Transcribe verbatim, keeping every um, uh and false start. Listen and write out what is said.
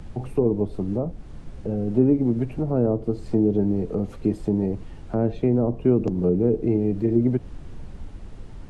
Çok zorbasında. Ee, dediği gibi bütün hayatı, sinirini, öfkesini, her şeyini atıyordum böyle. Ee, deli gibi